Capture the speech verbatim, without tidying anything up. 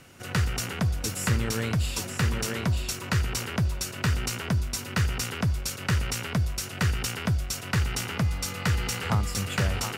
It's in your reach, it's in your reach. Concentrate.